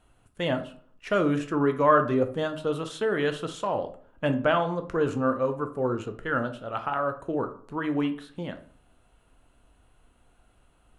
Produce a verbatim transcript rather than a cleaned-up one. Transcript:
defense chose to regard the offense as a serious assault and bound the prisoner over for his appearance at a higher court three weeks hence.